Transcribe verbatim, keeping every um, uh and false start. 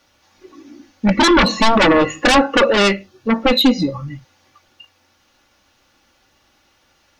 Il primo simbolo estratto è la precisione.